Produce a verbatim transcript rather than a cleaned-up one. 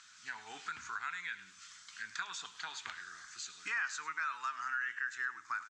you know, open for hunting, and, and tell us tell us about your uh, facility. Yeah, so we've got eleven hundred acres here. We plant